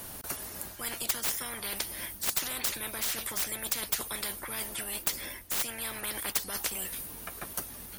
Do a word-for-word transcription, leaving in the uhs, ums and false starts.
When it was founded, student membership was limited to undergraduate senior men at Berkeley.